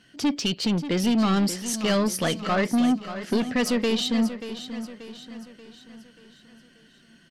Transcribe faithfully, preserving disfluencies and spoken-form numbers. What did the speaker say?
to teaching busy moms skills like gardening, food preservation,